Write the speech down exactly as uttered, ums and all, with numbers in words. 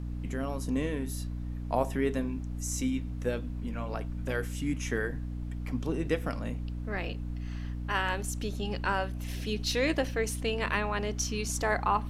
journals and news, all three of them see the, you know, like their future completely differently. Right. Um, speaking of the future, the first thing I wanted to start off